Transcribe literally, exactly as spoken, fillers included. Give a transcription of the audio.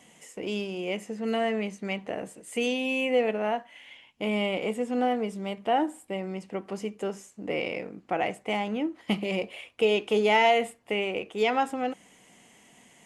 Sí, esa es una de mis metas. Sí, de verdad, eh, esa es una de mis metas, de mis propósitos de para este año, que, que ya este, que ya más o menos